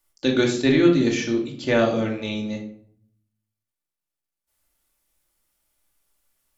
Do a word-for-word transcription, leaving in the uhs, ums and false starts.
da gösteriyordu ya şu IKEA örneğini.